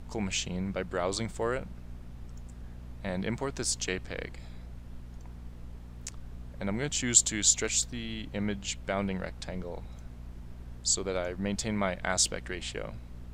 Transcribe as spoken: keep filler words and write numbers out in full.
local machine by browsing for it and import this JPEG. And I'm going to choose to stretch the image bounding rectangle so that I maintain my aspect ratio.